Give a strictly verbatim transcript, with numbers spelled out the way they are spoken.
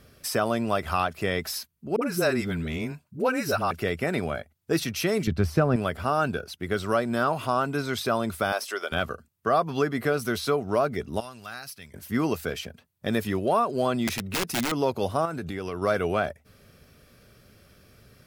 Selling like hotcakes. What does that even mean? What is a hotcake anyway? They should change it to selling like Hondas, because right now Hondas are selling faster than ever. Probably because they're so rugged, long-lasting, and fuel-efficient. And if you want one, you should get to your local Honda dealer right away.